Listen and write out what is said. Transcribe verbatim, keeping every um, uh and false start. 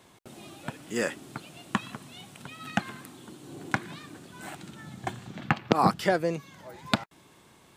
Yeah. Aw, oh, Kevin.